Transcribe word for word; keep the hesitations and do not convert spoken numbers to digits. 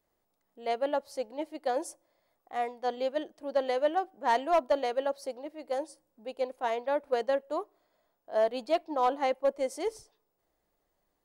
level of significance, and the level through the level of value of the level of significance we can find out whether to uh, reject null hypothesis